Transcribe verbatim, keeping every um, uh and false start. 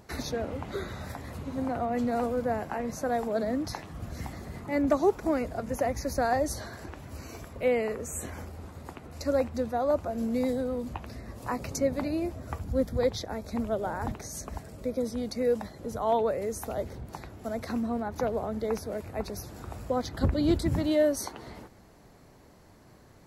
show, even though I know that I said I wouldn't. And the whole point of this exercise is to like develop a new activity with which I can relax, because YouTube is always like, when I come home after a long day's work, I just watch a couple YouTube videos